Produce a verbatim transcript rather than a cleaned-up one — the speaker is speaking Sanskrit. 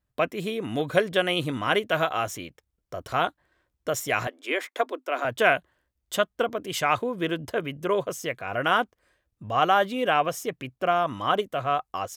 पतिः मुघल् जनैः मारितः आसीत्, तथा तस्याः ज्येष्ठपुत्रः च छत्रपतिशाहुविरुद्धविद्रोहस्य कारणात् बालाजीरावस्य पित्रा मारितः आसीत्।